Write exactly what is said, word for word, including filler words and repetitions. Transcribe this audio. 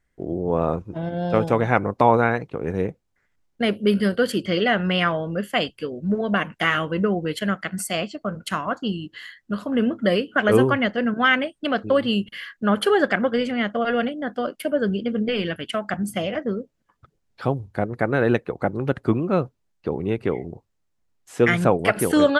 của cho cho cái Ồ, hàm nó to ra ấy, kiểu như thế. này bình thường tôi chỉ thấy là mèo mới phải kiểu mua bản cào với đồ về cho nó cắn xé, chứ còn chó thì nó không đến mức đấy, hoặc là do Ừ. con nhà tôi nó ngoan ấy, nhưng mà tôi thì nó chưa bao giờ cắn một cái gì trong nhà tôi luôn ấy, là tôi chưa bao giờ nghĩ đến vấn đề là phải cho cắn xé các thứ. Không, cắn cắn ở đây là kiểu cắn vật cứng cơ, kiểu như kiểu xương À, sầu các cắn kiểu ấy. xương